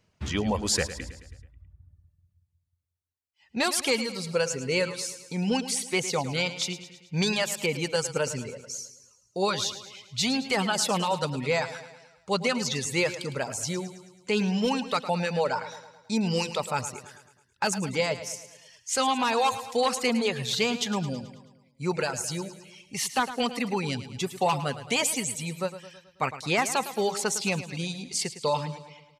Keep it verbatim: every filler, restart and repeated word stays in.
Dilma Rousseff. Meus queridos brasileiros e muito especialmente minhas queridas brasileiras, hoje, Dia Internacional da Mulher, podemos dizer que o Brasil tem muito a comemorar e muito a fazer. As mulheres são a maior força emergente no mundo e o Brasil está contribuindo de forma decisiva para que essa força se amplie e se torne